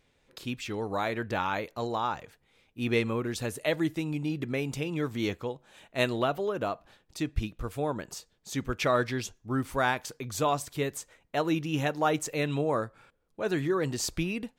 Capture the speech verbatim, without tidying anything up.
keeps your ride or die alive. eBay Motors has everything you need to maintain your vehicle and level it up to peak performance. Superchargers, roof racks, exhaust kits, L E D headlights, and more. Whether you're into speed,